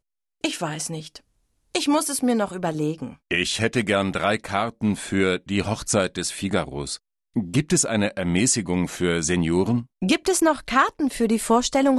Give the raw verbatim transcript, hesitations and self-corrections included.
Ich weiß nicht. Ich muss es mir noch überlegen. Ich hätte gern drei Karten für die Hochzeit des Figaros. Gibt es eine Ermäßigung für Senioren? Gibt es noch Karten für die Vorstellung